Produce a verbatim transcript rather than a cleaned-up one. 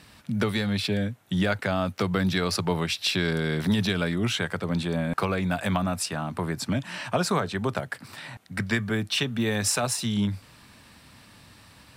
Dowiemy się, jaka to będzie osobowość w niedzielę już, jaka to będzie kolejna emanacja, powiedzmy. Ale słuchajcie, bo tak, gdyby ciebie Sassy